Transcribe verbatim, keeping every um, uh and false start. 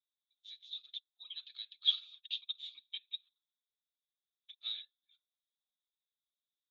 ちょちょっと実行になって帰ってくるいきますね。はい。